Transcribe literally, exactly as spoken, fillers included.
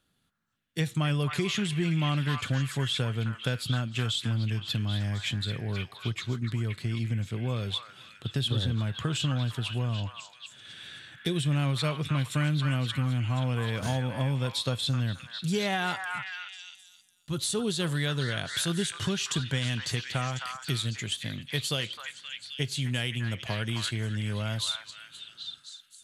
If my location was being monitored twenty-four seven, that's not just limited to my actions at work, which wouldn't be okay even if it was, but this was right. in my personal life as well. It was when I was out with my friends, when I was going on holiday, all, all of that stuff's in there. Yeah, but so is every other app. So this push to ban TikTok is interesting. It's like, it's uniting the parties here in the U S